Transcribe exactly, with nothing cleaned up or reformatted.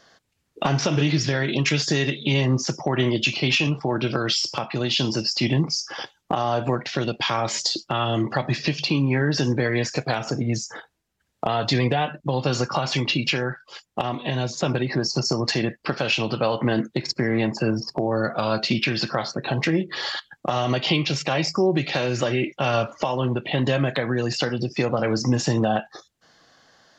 I'm somebody who's very interested in supporting education for diverse populations of students. Uh, I've worked for the past um, probably fifteen years in various capacities, uh, doing that both as a classroom teacher um, and as somebody who has facilitated professional development experiences for uh, teachers across the country. Um, I came to Sky School because I, uh, following the pandemic, I really started to feel that I was missing that